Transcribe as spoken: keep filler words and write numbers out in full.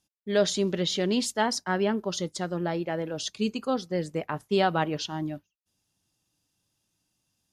Los impresionistas habían cosechado la ira de los críticos desde hacía varios años.